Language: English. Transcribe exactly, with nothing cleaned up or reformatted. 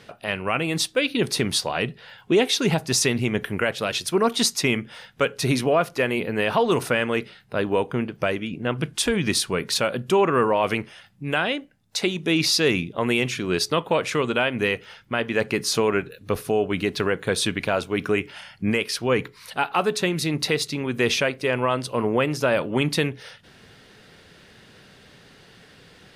and running. And speaking of Tim Slade, we actually have to send him a congratulations. Well, not just Tim, but to his wife, Danny, and their whole little family. They welcomed baby number two this week. So a daughter arriving. Name? T B C on the entry list. Not quite sure of the name there. Maybe that gets sorted before we get to Repco Supercars Weekly next week. Uh, other teams in testing with their shakedown runs on Wednesday at Winton.